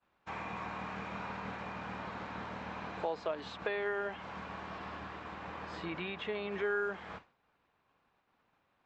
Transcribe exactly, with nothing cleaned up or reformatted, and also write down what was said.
Full size spare, C D changer,